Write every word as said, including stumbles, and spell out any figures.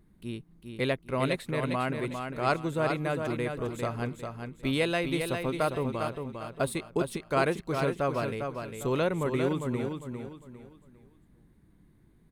electronics ਨਿਰਮਾਣ ਵਿੱਚ ਕਾਰਗੁਜ਼ਾਰੀ ਨਾਲ ਜੁੜੇ ਪ੍ਰੋਤਸਾਹਨ ਪੀਐੱਲਆਈ ਦੀ ਸਫਲਤਾ ਤੋਂ ਬਾਅਦ ਅਸੀਂ ਉੱਚ ਕਾਰਜਕੁਸ਼ਲਤਾ ਵਾਲੇ ਸੋਲਰ ਮੋਡਿਊਲਜ਼ ਨੂੰ